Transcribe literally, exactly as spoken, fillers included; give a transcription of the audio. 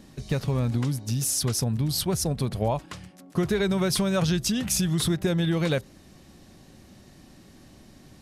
quatre-vingt-douze dix soixante-douze soixante-trois. Côté rénovation énergétique, si vous souhaitez améliorer la